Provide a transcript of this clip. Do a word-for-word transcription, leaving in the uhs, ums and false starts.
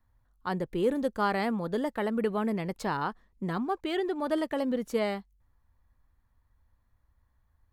அந்த பேருந்துக்காரன் முதல்ல கிளம்பிடுவான்னு நினைச்சா நம்ம பேருந்து முதல்ல கிளம்பிருச்சே.